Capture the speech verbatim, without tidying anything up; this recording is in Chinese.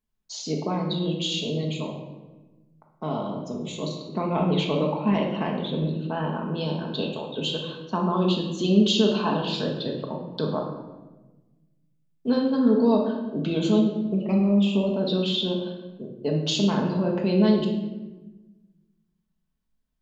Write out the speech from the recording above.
习惯就是吃那种呃，怎么说？刚刚你说的快餐，就是米饭啊、面啊这种，就是相当于是精致碳水这种，对吧？那那如果比如说你刚刚说的，就是嗯吃馒头也可以，那你